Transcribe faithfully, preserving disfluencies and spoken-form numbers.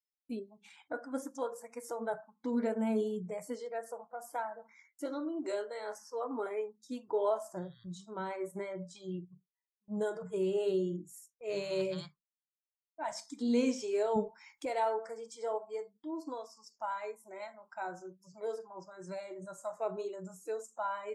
Sim, é o que você falou dessa questão da cultura, né, e dessa geração passada. Se eu não me engano, é a sua mãe que gosta demais, né, de Nando Reis, é, Uhum. acho que Legião, que era algo que a gente já ouvia dos nossos pais, né, no caso dos meus irmãos mais velhos, da sua família, dos seus pais.